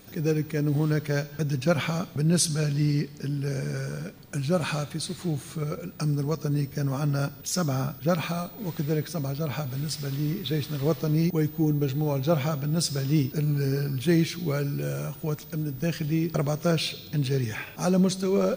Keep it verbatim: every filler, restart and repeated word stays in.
كذلك كان هناك عدة جرحى. بالنسبة للجرحى في صفوف الأمن الوطني كانوا عندنا سبعة جرحى، وكذلك سبعة جرحى بالنسبة لجيشنا الوطني، ويكون مجموع الجرحى بالنسبة للجيش والقوات الأمن الداخلي أربعة عشر جريح. على مستوى